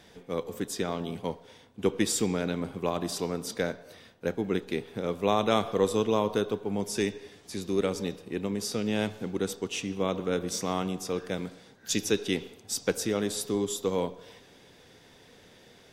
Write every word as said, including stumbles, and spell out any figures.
oficiálního dopisu jménem vlády Slovenské republiky. Vláda rozhodla o této pomoci, chci zdůraznit jednomyslně, bude spočívat ve vyslání celkem třiceti specialistů, z toho